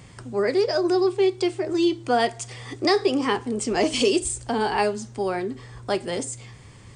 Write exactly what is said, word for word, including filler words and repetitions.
worded a little bit differently, but nothing happened to my face. Uh, I was born like this.